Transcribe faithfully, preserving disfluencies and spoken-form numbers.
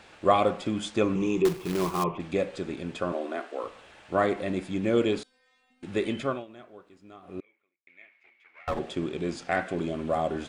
Router two still needed to know how to get to the internal network, right? And if you notice, the internal network is not locally connected to router two. It is actually on routers